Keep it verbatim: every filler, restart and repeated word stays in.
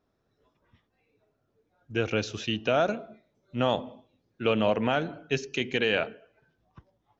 ¿De resucitar? No, lo normal es que crea.